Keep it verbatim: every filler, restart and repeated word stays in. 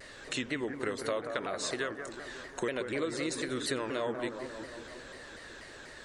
Čitljivog preostatka nasilja koje nadilazi institucionalni oblik